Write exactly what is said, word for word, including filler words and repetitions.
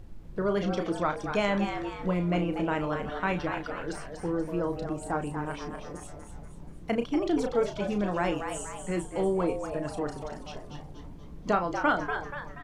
The relationship was rocked again when many of the nine eleven hijackers were revealed to be Saudi nationals. And the kingdom's approach to human rights has always been a source of tension. Donald Trump